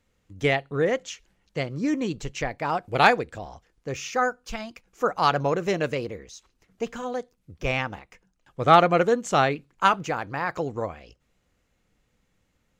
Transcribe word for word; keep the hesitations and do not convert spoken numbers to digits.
Get rich? Then you need to check out what I would call the Shark Tank for automotive innovators. They call it GAMIC. With Automotive Insight, I'm John McElroy.